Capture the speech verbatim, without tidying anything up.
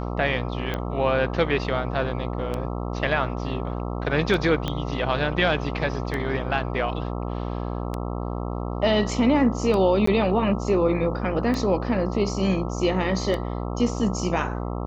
单元剧，我特别喜欢它的那个前两季吧，可能就只有第一季，好像第二季开始就有点烂掉了。呃，前两季我有点忘记我有没有看过，但是我看的最新一季好像是第四季吧。